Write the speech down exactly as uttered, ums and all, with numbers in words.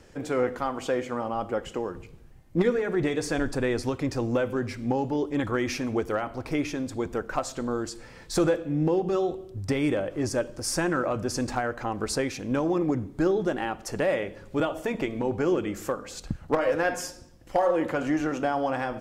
Into a conversation around object storage. Nearly every data center today is looking to leverage mobile integration with their applications, with their customers, so that mobile data is at the center of this entire conversation. No one would build an app today without thinking mobility first. Right, and that's partly because users now want to have